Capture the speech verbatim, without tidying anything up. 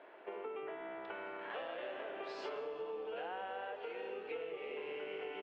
I am so glad you gave